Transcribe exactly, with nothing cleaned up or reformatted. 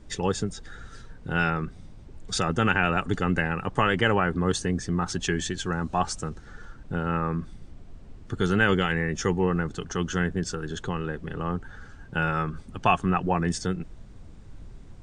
license. Um, so I don't know how that would have gone down. I'll probably get away with most things in Massachusetts around Boston, um, because I never got in any trouble. I never took drugs or anything, so they just kind of left me alone. Um, apart from that one incident